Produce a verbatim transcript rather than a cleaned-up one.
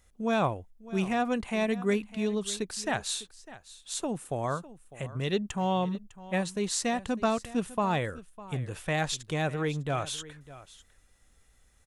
Well, we haven't had a great deal of success so far, admitted Tom, as they sat about the fire in the fast-gathering dusk.